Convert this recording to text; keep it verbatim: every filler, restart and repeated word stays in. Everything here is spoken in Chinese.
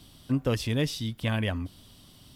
就是咧时行念。